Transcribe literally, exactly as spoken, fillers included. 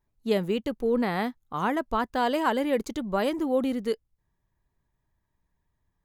என் வீட்டு பூனை ஆள பாத்தாலே அலறி அடிச்சுட்டு பயந்து ஓடிருது.